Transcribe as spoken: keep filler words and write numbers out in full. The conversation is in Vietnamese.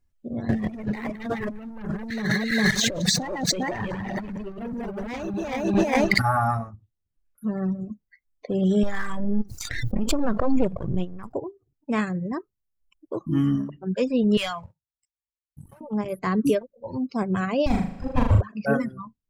sổ sách sách ấy ấy thì uh, nói chung là công việc của mình nó cũng nhàn lắm, cũng không làm cái gì nhiều, ngày tám tiếng cũng thoải mái à. Các bạn thế nào?